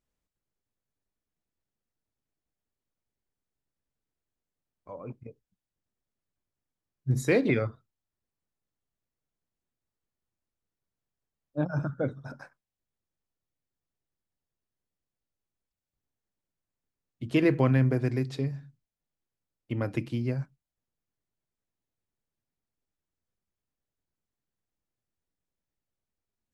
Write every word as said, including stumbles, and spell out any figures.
Ay, qué- ¿En serio? ¿Y qué le pone en vez de leche y mantequilla?